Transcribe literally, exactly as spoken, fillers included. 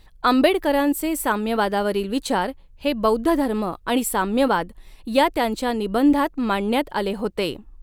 आंबेडकरांचे साम्यवादावरील विचार हे बौद्ध धर्म आणि साम्यवाद या त्यांच्या निबंधात मांडण्यात आले होते.